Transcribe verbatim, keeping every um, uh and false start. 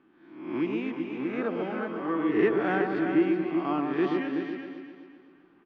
We need a moment where we hit back to being omniscient.